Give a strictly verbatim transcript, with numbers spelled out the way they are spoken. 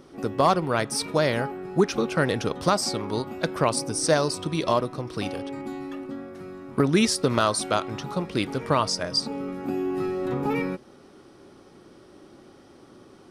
the bottom right square, which will turn into a plus symbol across the cells to be auto-completed. Release the mouse button to complete the process.